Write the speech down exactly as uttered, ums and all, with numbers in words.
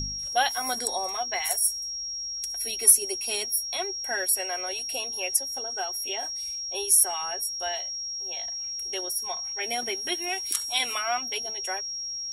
But I'm going to do all my best for you can see the kids in person. I know you came here to Philadelphia and you saw us, but yeah, they were small. Right now they're bigger, and Mom, they're going to drive